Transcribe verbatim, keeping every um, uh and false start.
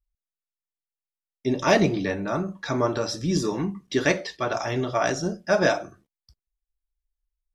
In einigen Ländern kann man das Visum direkt bei der Einreise erwerben.